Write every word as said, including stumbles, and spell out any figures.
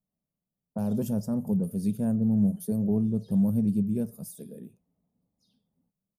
فرداش از هم خداحافظی کردیم و محسن قول داد تا ماه دیگه بیاد خواستگاری.